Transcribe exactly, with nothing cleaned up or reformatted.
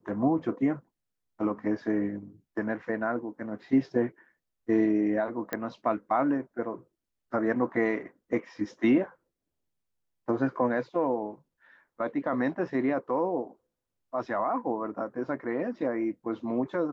de mucho tiempo, a lo que es eh, tener fe en algo que no existe, eh, algo que no es palpable, pero sabiendo que existía. Entonces con esto prácticamente sería todo hacia abajo, ¿verdad? De esa creencia, y pues muchas